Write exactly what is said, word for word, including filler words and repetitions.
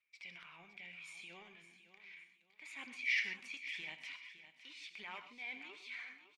Den Raum der Visionen. Das haben Sie schön zitiert. Ich glaube nämlich,